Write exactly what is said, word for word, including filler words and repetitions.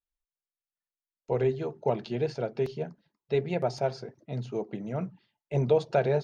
Por ello cualquier estrategia debía basarse, en su opinión, en dos tareas